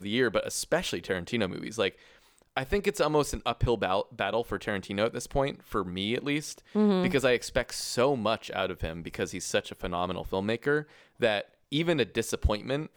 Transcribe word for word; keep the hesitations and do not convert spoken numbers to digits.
the year, but especially Tarantino movies. Like, I think it's almost an uphill ba- battle for Tarantino at this point, for me at least, mm-hmm. because I expect so much out of him because he's such a phenomenal filmmaker that even a disappointment